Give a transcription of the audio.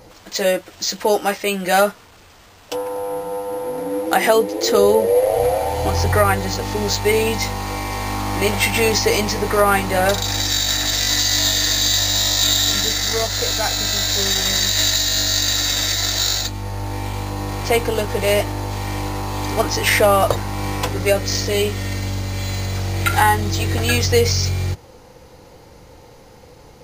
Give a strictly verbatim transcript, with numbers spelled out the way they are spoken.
to support my finger. I held the tool once the grinder's at full speed and introduced it into the grinder and just rock it backwards and forwards. Take a look at it. Once it's sharp, you'll be able to see, and you can use this